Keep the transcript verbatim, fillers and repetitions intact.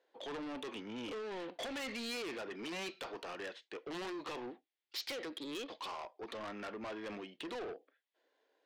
子供の時に、うん、コメディ映画で見に行ったことあるやつって思い浮かぶ？ちっちゃい時？とか、大人になるまででもいいけど、